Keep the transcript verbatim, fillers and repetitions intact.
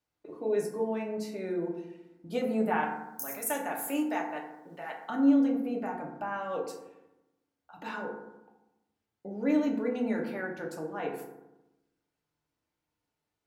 who is going to give you that, like I said, that feedback, that, that unyielding feedback about, about really bringing your character to life.